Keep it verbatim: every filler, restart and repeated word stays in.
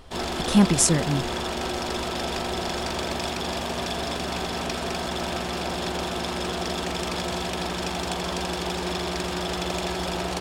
I can't be certain.